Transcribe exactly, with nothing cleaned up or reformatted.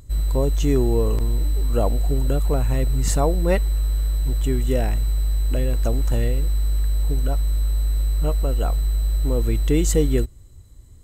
có chiều rộng khuôn đất là hai mươi sáu mét, chiều dài đây là tổng thể khuôn đất rất là rộng, mà vị trí xây dựng